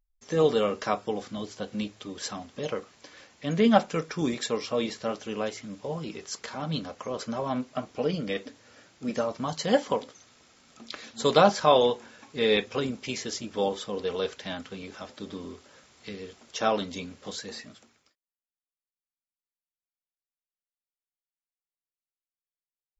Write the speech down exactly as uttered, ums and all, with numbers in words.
Still, there are a couple of notes that need to sound better. And then after two weeks or so, you start realizing, boy, it's coming across. Now I'm, I'm playing it without much effort. So that's how uh, playing pieces evolves for the left hand when you have to do uh, challenging possessions.